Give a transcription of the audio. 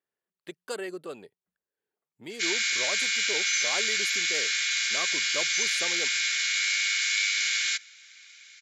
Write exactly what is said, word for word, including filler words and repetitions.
తిక్క రేగుతోంది! మీరు ప్రాజెక్టుతో కాళ్ళీడుస్తుంటే నాకు డబ్బు, సమయం